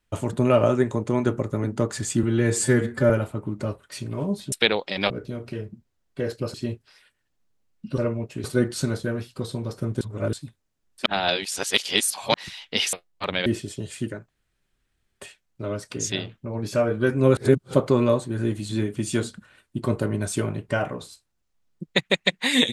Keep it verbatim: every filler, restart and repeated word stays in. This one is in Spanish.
La fortuna, la verdad, de encontrar un departamento accesible cerca de la facultad, porque si no, sí, Pero en me tengo que, que desplazar, sí, durar mucho. Y los trayectos en la Ciudad de México son bastante raros, sí. otra vista sé que es, es enorme. Sí, sí, sí, gigante. La verdad es que Sí, no, no, ni sabes, ves, no ves para todos lados, ves edificios y edificios y contaminación y carros.